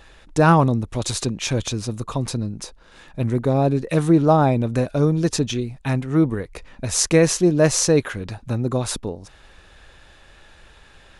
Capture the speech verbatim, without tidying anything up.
down on the Protestant churches of the continent, and regarded every line of their own liturgy and rubric as scarcely less sacred than the Gospels.